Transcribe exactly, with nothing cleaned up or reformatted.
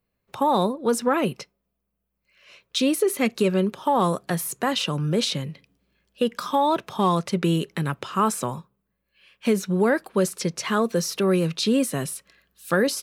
Paul was right. Jesus had given Paul a special mission. He called Paul to be an apostle. His work was to tell the story of Jesus first